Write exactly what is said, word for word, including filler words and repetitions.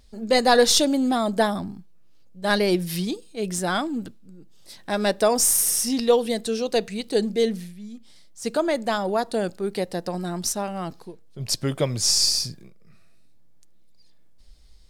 Ben, dans le cheminement d'âme, dans la vie, exemple, admettons, si l'autre vient toujours t'appuyer, tu as une belle vie, c'est comme être dans Watt un peu quand tu as ton âme sœur en couple. Un petit peu comme si...